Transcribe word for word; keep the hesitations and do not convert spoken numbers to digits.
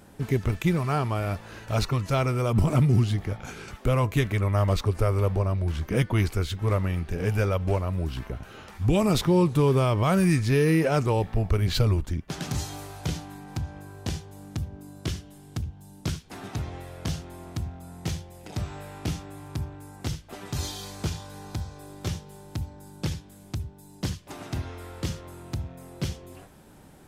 Anche per chi non ama ascoltare della buona musica, però chi è che non ama ascoltare della buona musica? E questa sicuramente è della buona musica. Buon ascolto da Vanni D J, a dopo per i saluti.